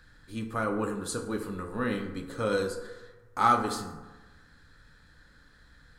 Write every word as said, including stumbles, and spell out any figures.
he probably wanted him to step away from the ring because obviously